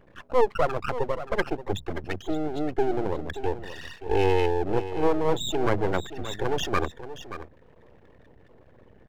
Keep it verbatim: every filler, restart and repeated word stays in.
福岡の方だったら結構知ってる金印というものがありまして、えー、能登島じゃなくて鹿児島の